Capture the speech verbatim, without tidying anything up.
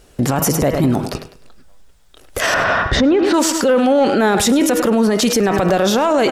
двадцать пять минут. Пшеницу в Крыму, пшеница в Крыму значительно подорожала,